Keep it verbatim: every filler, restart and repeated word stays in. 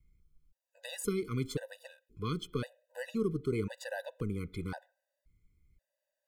தேசிய அமைச்சரவையில் வாஜ்பாய் வெளியுறவுத்துறை அமைச்சராக பணியாற்றினார்.